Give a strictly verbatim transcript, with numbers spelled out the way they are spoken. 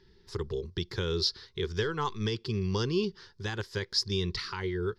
profitable, because if they're not making money, that affects the entire